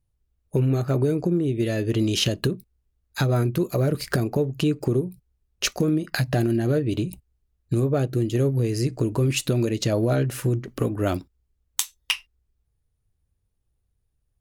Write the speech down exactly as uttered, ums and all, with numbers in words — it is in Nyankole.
Omu mwaka gw'enkumi ibiri abiri n'ishatu abantu abarukuhika nk'obukaikuru kikumi ataano na babiri nibo batungire obuhwezi kuruga omu kitongore kya World Food Program.